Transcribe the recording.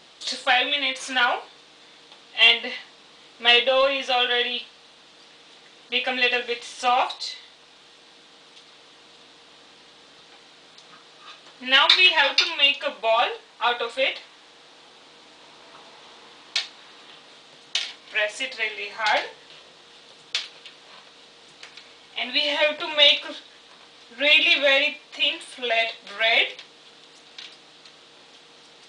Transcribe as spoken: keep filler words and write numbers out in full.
five minutes now, and my dough is already become a little bit soft. Now we have to make a ball out of it. Press it really hard, and we have to make really very thin flat bread.